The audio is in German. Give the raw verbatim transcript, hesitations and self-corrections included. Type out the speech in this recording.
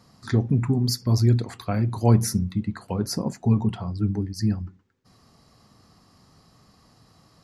des Glockenturms basiert auf drei Kreuzen, die die Kreuze auf Golgotha symbolisieren.